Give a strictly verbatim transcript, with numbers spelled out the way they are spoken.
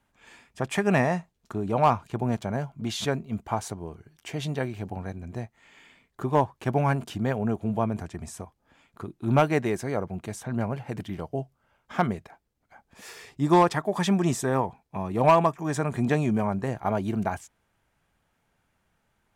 자, 최근에 그 영화 개봉했잖아요. 미션 임파서블 최신작이 개봉을 했는데 그거 개봉한 김에 오늘 공부하면 더 재밌어. 그 음악에 대해서 여러분께 설명을 해드리려고 합니다. 이거 작곡하신 분이 있어요. 어, 영화 음악 쪽에서는 굉장히 유명한데 아마 이름 나